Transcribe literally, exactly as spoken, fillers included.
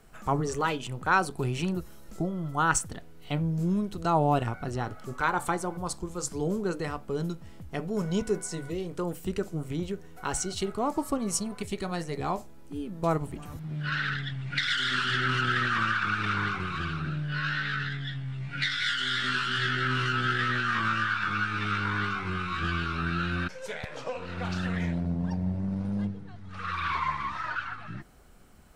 Power Slide, no caso, corrigindo, com um Astra. É muito da hora, rapaziada. O cara faz algumas curvas longas derrapando, é bonito de se ver, então fica com o vídeo, assiste ele, coloca o fonezinho que fica mais legal e bora pro vídeo.